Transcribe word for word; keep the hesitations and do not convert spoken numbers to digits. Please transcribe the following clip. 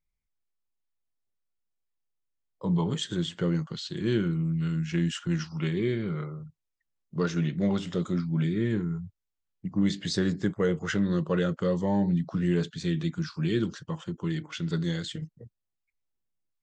Oh bah oui, ça s'est super bien passé. Euh, j'ai eu ce que je voulais. Euh, bah, j'ai eu les bons résultats que je voulais. Euh, du coup, les spécialités pour l'année prochaine, on en a parlé un peu avant, mais du coup, j'ai eu la spécialité que je voulais, donc c'est parfait pour les prochaines années à suivre.